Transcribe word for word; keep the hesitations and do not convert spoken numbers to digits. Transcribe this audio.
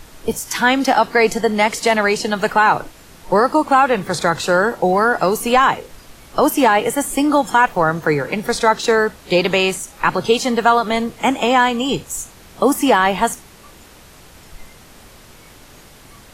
It's time to upgrade to the next generation of the cloud, Oracle Cloud Infrastructure, or O C I. O C I is a single platform for your infrastructure, database, application development, and A I needs. O C I has